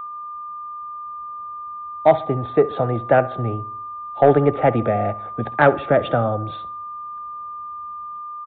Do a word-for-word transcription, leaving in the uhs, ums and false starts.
Austin sits on his dad's knee, holding a teddy bear with outstretched arms.